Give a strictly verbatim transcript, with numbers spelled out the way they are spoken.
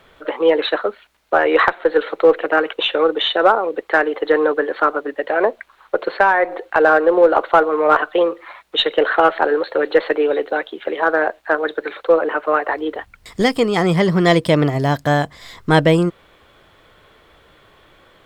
ذهنية للشخص، ويحفز الفطور كذلك بالشعور بالشبع وبالتالي تجنب الإصابة بالبدانة، وتساعد على نمو الأطفال والمراهقين بشكل خاص على المستوى الجسدي والإدراكي، فلهذا وجبة الفطور لها فوائد عديدة. لكن يعني هل هنالك من علاقة ما بين